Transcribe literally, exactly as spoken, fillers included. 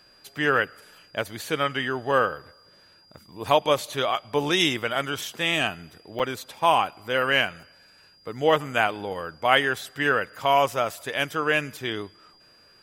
Spirit as we sit under your word. Help us to believe and understand what is taught therein. But more than that, Lord, by your Spirit, cause us to enter into